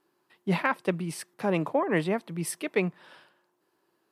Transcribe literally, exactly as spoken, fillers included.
You have to be cutting corners. You have to be skipping.